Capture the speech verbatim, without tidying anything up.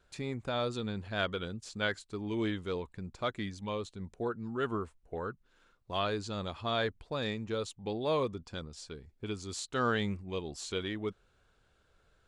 fifteen thousand inhabitants next to Louisville, Kentucky's most important river port, lies on a high plain just below the Tennessee. It is a stirring little city with